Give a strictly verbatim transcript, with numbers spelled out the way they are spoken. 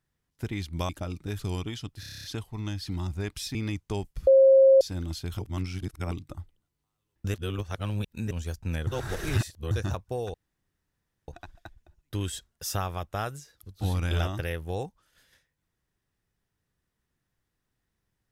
Τρεις μπάκαλτες θεωρείς ότι τις έχουν σημαδέψει, είναι η top σε ένα σε αγαπημένους ζητικάλτα. Δεν λέω, θα κάνουμε δημοσία στην ερωτώπηση. Τώρα θα πω τους Savatage, τους λατρεύω.